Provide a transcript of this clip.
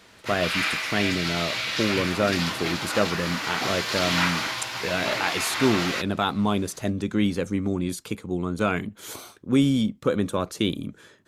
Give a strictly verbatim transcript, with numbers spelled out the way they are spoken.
players used to train in a hall on his own before we discovered him at like um, uh, at his school in about minus ten degrees every morning. He'd kick a ball on his own. We put him into our team.